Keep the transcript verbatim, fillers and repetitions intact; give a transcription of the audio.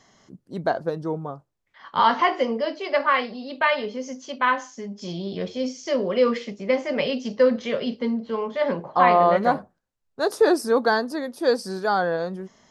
一百分钟吗？哦，它整个剧的话，一一般有些是七八十集，有些是五六十集，但是每一集都只有一分钟，所以很快的哦，那种。那那确实，我感觉这个确实让人就是